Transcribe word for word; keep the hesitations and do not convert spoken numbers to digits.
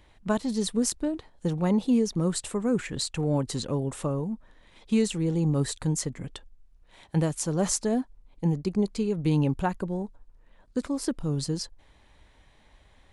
But it is whispered that when he is most ferocious towards his old foe, he is really most considerate, and that Celesta, in the dignity of being implacable, little supposes